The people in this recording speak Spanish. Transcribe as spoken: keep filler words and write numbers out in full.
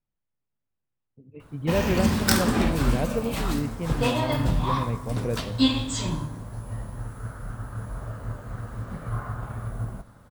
Es que quiera te dan como la seguridad de lo que y dije, no, no, yo no me compro eso. 일 층